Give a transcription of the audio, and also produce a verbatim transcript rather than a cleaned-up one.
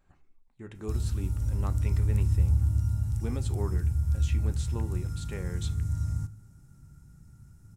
You're to go to sleep and not think of anything, Wemyss ordered as she went slowly upstairs.